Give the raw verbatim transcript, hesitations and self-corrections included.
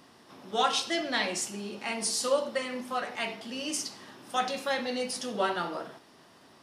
Wash them nicely and soak them for at least forty-five minutes to one hour.